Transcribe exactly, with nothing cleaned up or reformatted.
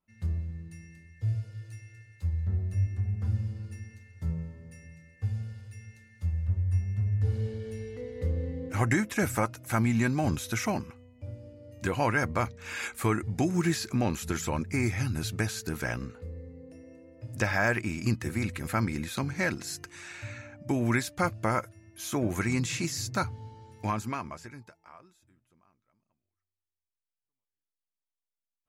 Har du träffat familjen Monstersson? Det har Ebba, för Boris Monstersson är hennes bästa vän. Det här är inte vilken familj som helst. Boris pappa sover i en kista och hans mamma ser inte alls ut som andra.